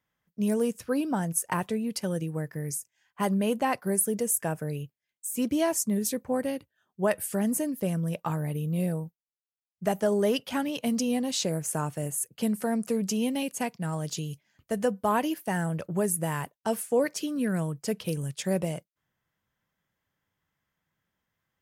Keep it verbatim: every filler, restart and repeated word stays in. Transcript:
Nearly three months after utility workers had made that grisly discovery, C B S News reported what friends and family already knew: that the Lake County, Indiana Sheriff's Office confirmed through D N A technology that the body found was that of fourteen-year-old Takayla Tribbitt.